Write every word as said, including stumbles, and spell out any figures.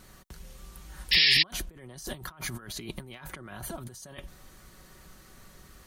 There was much bitterness and controversy in the aftermath of the Senate